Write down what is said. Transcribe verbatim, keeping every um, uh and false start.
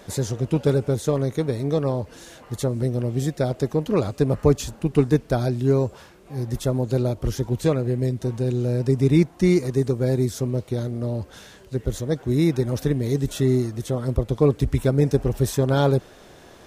Nel senso che tutte le persone che vengono, diciamo, vengono visitate e controllate, ma poi c'è tutto il dettaglio eh, diciamo, della prosecuzione ovviamente del, dei diritti e dei doveri insomma, che hanno le persone qui, dei nostri medici, diciamo, è un protocollo tipicamente professionale.